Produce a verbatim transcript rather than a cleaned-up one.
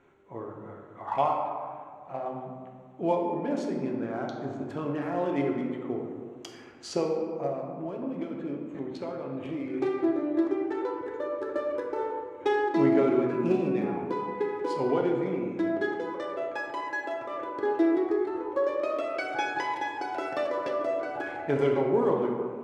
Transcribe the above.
or, or, or hot. Um, what we're missing in that is the tonality of each chord. So uh, when we go to, when we start on G, we go to an E now. So what is E? And there's a world of